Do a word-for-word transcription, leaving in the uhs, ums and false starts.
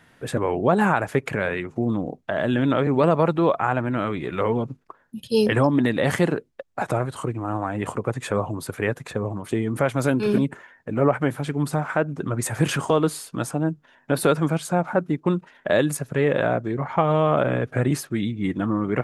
شبهه، ولا على فكرة يكونوا أقل منه قوي ولا برضو أعلى منه قوي، اللي هو اللي اكيد. هو من الآخر هتعرفي تخرجي معاهم عادي، خروجاتك شبههم، سفرياتك شبههم، مش ما ينفعش مثلا انت امم. تكوني، اللي هو الواحد ما ينفعش يكون مصاحب حد ما بيسافرش خالص مثلا، نفس الوقت ما ينفعش يصاحب حد يكون أقل سفرية بيروحها آه، باريس ويجي، إنما ما بيروح